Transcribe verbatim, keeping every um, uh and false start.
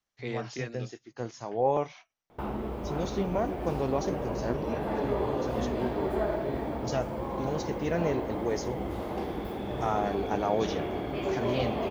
Ok, más se entiendo. intensifica el sabor. Si no estoy mal, cuando lo hacen con cerdo, lo hacen oscuro. O sea, digamos que tiran el, el hueso al- a la olla caliente